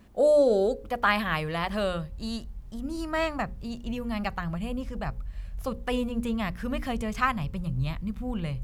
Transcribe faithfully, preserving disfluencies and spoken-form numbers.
โอ้จะตายหายอยู่แล้วเธออีอีนี่แม่งแบบอีดีลงานกับต่างประเทศนี่คือแบบสุดตีนจริงๆอ่ะคือไม่เคยเจอชาติไหนเป็นอย่างเงี้ยนี่พูดเลย